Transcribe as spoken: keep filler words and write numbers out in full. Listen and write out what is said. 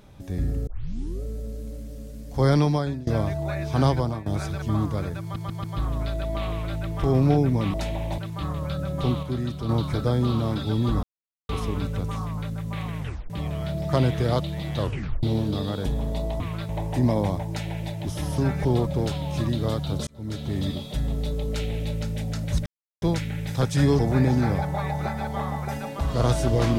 でいる。小屋の前には花々が咲き乱れ、と思う間にコンクリートの巨大なゴミがそり立つ。かねてあったの流れ、今はうっすこうと霧が立ち込めている。ふと立ち寄る小舟にはガラス張り